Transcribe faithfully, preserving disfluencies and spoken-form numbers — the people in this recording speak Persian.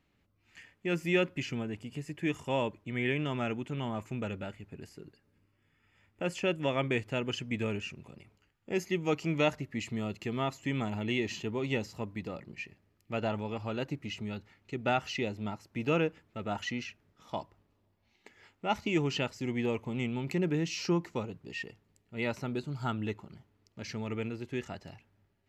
یا زیاد پیش اومده که کسی توی خواب ایمیلای نامربوط و نامفهوم برای بقیه فرستاده. پس شاید واقعا بهتر باشه بیدارشون کنیم. اسلیپ واکینگ وقتی پیش میاد که مغز توی مرحله اشتباهی از خواب بیدار میشه و در واقع حالتی پیش میاد که بخشی از مغز بیداره و بخشیش خواب. وقتی یهو شخصی رو بیدار کنین ممکنه بهش شوک وارد بشه و یا اصلا بهتون حمله کنه و شما رو بندازه توی خطر.